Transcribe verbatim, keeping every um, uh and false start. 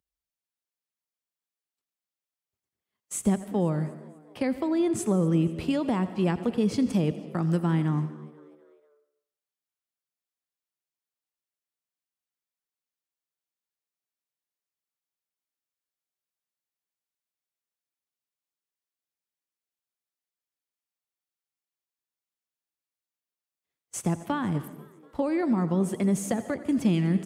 Step four. Carefully and slowly peel back the application tape from the vinyl. Step five. Pour your marbles in a separate container